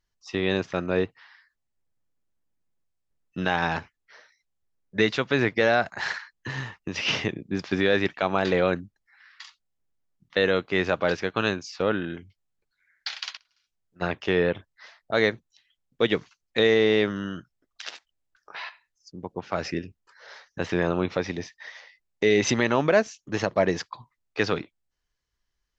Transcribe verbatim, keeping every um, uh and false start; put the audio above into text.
Siguen estando ahí. Nah. De hecho, pensé que era, pensé que después iba a decir camaleón, pero que desaparezca con el sol. Nada que ver. Ok, voy yo. Em, es un poco fácil. Las estoy dando muy fáciles. Eh, si me nombras, desaparezco. ¿Qué soy?